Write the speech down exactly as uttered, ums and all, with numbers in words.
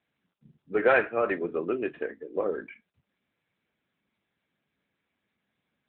The guy thought he was a lunatic at large.